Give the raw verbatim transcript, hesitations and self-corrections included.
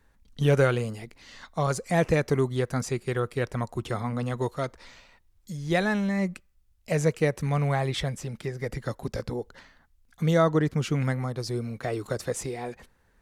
Ja, de a lényeg. Az eltehetológia tanszékéről kértem a kutya hanganyagokat. Jelenleg ezeket manuálisan címkézgetik a kutatók. A mi algoritmusunk meg majd az ő munkájukat veszi el.